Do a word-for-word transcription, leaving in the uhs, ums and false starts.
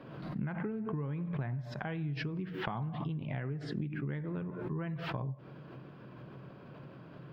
Naturally growing plants are usually found in areas with regular rainfall.